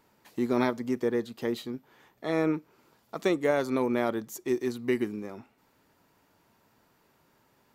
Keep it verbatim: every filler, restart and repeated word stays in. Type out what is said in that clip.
You're going to have to get that education. And I think guys know now that it's, it's bigger than them.